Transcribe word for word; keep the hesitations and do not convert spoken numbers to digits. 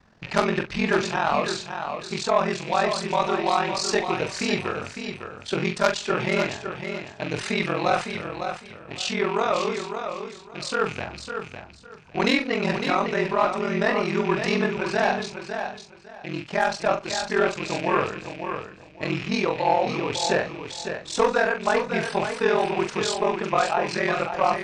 Come into Peter's house, he saw his wife's mother lying sick with a fever. So he touched her hand, and the fever left her. And she arose and served them. When evening had come, they brought to him many who were demon-possessed. And he cast out the spirits with a word. And he healed all who were sick, so that it might be fulfilled which was spoken by Isaiah the prophet.